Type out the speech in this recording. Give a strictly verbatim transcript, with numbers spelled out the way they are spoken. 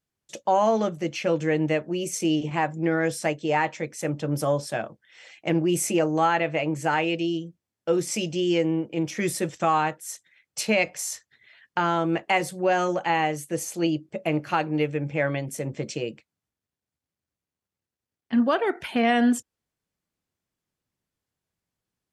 all of the children that we see have neuropsychiatric symptoms also. And we see a lot of anxiety, O C D and intrusive thoughts, tics, um, as well as the sleep and cognitive impairments and fatigue. And what are PANSS?